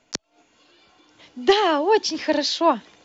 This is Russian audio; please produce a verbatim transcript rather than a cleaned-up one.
да очень хорошо